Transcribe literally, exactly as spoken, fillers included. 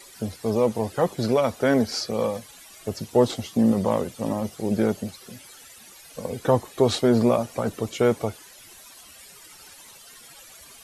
To zapravo, kako izgleda tenis kad se počneš njime baviti onako u djetinjstvu? Kako to sve izgleda, taj početak?